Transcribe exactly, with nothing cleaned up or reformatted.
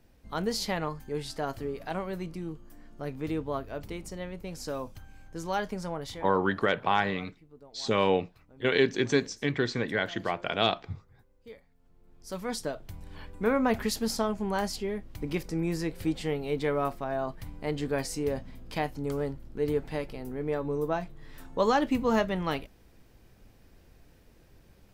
On this channel, Yoshi Style three, I don't really do like video blog updates and everything, so there's a lot of things I want to share. Or regret buying. So you know, it's it's it's interesting that you actually brought that up. Here. So first up, remember my Christmas song from last year, The Gift of Music, featuring A J Raphael, Andrew Garcia, Kathy Nguyen, Lydia Peck, and Remy Al Mulabai? Well, a lot of people have been like